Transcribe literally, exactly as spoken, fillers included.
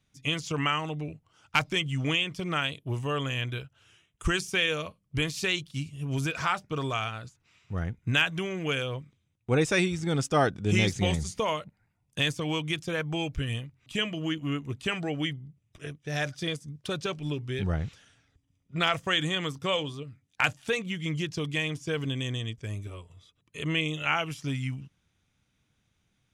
insurmountable. I think you win tonight with Verlander. Chris Sale been shaky, was it hospitalized, right? Not doing well. Well, they say he's going to start the he's next game. He's supposed to start, and so we'll get to that bullpen. Kimbrel, we, we, with Kimbrel, we had a chance to touch up a little bit. Right. Not afraid of him as a closer. I think you can get to a game seven and then anything goes. I mean, obviously you